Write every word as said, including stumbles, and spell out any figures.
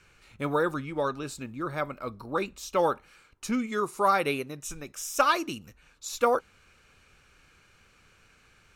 And wherever you are listening, you're having a great start to your Friday, and it's an exciting start